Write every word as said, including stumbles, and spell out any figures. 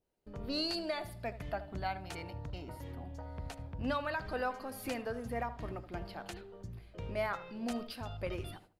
Divina, espectacular, miren esto. No me la coloco, siendo sincera, por no plancharla. Me da mucha pereza.